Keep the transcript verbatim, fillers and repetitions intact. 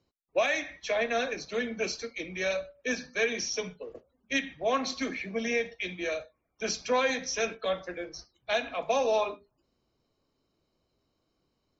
Why China is doing this to India is very simple. It wants to humiliate India, destroy its self-confidence, and above all,